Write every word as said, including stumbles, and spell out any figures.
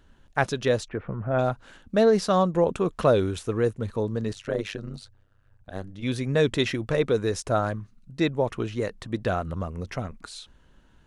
At a gesture from her, Melisande brought to a close the rhythmical ministrations, and, using no tissue paper this time, did what was yet to be done among the trunks.